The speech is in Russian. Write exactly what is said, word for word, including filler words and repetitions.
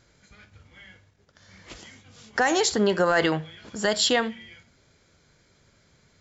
конечно не говорю зачем